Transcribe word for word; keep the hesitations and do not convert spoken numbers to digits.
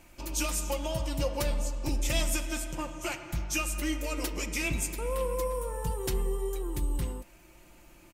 Just belong in your wins. Who cares if it's perfect? Just be one who begins.